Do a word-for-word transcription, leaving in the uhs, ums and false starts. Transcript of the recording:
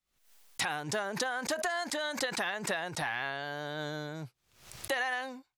タンタンタンタンタンタンタンタンタンタン。